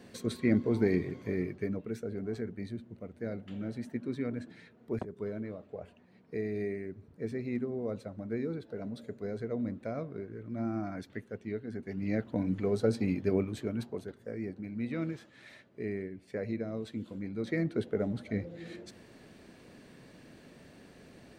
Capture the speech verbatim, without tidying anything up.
estos tiempos de, de, de no prestación de servicios por parte de algunas instituciones, pues se puedan evacuar. Eh, ese giro al San Juan de Dios esperamos que pueda ser aumentado. Era una expectativa que se tenía con glosas y devoluciones por cerca de diez mil millones, eh, se ha girado cinco mil doscientos, esperamos que